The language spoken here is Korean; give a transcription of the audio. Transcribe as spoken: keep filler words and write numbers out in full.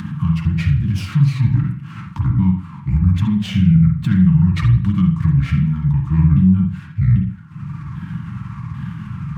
정치인들이 술수를 그리고 어느 정치 입장이나 어느 정부든 그런 것이 있는 거 그걸 있는 이